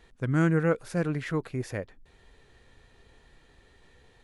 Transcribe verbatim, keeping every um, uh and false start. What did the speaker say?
The murderer sadly shook his head.